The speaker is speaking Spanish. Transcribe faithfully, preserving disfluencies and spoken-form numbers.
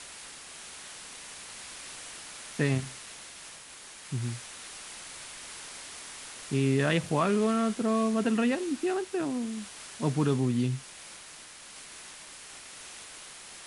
Sí. Ujú. ¿Y hay jugado algo en otro Battle Royale últimamente o, o puro P U B G?